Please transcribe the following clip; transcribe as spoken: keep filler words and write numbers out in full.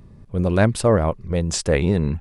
When the lamps are out, men stay in.